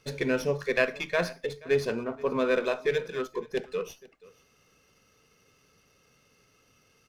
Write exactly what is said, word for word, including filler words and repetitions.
que no son jerárquicas expresan una forma de relación entre los conceptos.